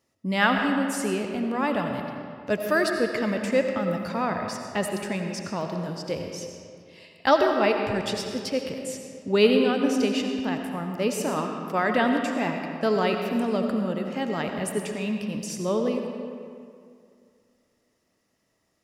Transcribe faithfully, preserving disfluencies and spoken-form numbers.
Now he would see it and ride on it. But first would come a trip on the cars, as the train was called in those days. Elder White purchased the tickets. Waiting on the station platform, they saw, far down the track, the light from the locomotive headlight as the train came slowly